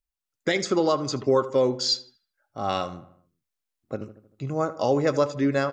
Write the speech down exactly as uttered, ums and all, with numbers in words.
Thanks for the love and support, folks. Um, but you know what? All we have left to do now